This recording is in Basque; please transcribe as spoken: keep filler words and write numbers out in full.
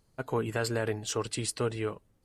Halako idazlearen zortzi istorio